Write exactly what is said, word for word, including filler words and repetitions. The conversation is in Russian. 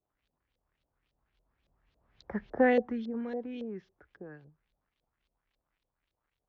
Какая ты юмористка!